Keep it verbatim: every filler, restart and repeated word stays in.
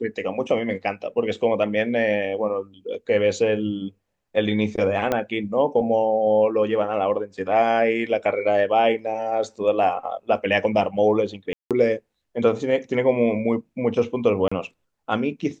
critican mucho, a mí me encanta, porque es como también, eh, bueno, que ves el, el inicio de Anakin, ¿no? Cómo lo llevan a la Orden Jedi, la carrera de vainas, toda la, la pelea con Darth Maul es increíble. Entonces tiene, tiene como muy, muchos puntos buenos. A mí quizá